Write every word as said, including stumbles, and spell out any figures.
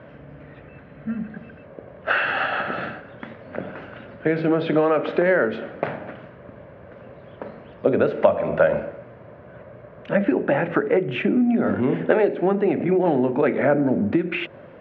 I guess they must have gone upstairs. Look at this fucking thing. I feel bad for Ed Junior Mm-hmm. I mean, it's one thing if you want to look like Admiral Dipshit.